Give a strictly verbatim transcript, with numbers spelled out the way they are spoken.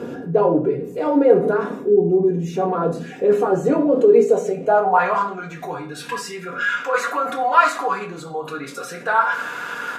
da Uber é aumentar o número de chamados, é fazer o motorista aceitar o maior número de corridas possível, pois quanto mais corridas o motorista aceitar,